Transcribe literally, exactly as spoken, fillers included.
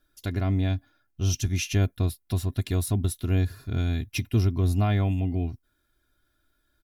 w Instagramie, że rzeczywiście to, to są takie osoby, z których ci, którzy go znają, mogą